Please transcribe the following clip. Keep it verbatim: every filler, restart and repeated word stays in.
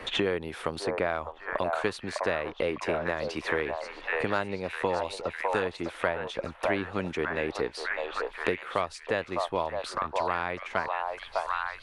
journeyed from Ségou on Christmas Day eighteen ninety-three, commanding a force of thirty French and three hundred natives. They crossed deadly swamps and dry tracks.